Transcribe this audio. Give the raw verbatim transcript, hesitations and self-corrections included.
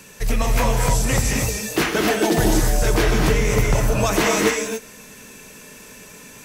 Taking my phone for snitches. They want my riches, they want me dead. Off of my head.